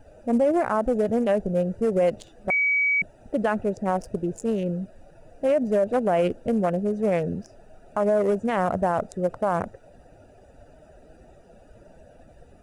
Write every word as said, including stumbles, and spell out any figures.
and they were opposite an opening through which the doctor's house could be seen. They observed a light in one of his rooms, although it was now about two o'clock.